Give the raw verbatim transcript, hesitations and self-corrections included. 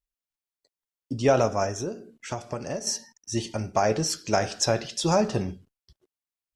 Idealerweise schafft man es, sich an beides gleichzeitig zu halten.